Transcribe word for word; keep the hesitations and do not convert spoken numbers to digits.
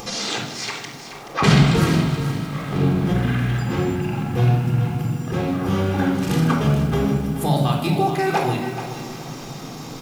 Volta aqui qualquer coisa.